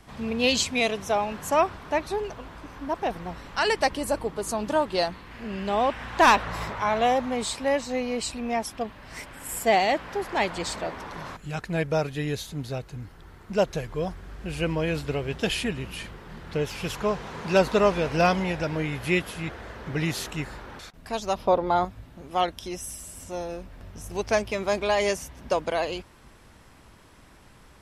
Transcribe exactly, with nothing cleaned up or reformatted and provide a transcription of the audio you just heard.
Mniej śmierdząco, także na pewno. Ale takie zakupy są drogie. No tak, ale myślę, że jeśli miasto chce, to znajdzie środki. Jak najbardziej jestem za tym. Dlatego, że moje zdrowie też się liczy. To jest wszystko dla zdrowia, dla mnie, dla moich dzieci, bliskich. Każda forma walki z, z dwutlenkiem węgla jest dobra i